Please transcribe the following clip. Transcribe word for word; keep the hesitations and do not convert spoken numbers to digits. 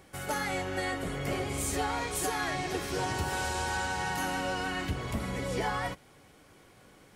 Fireman, it's your time to fly.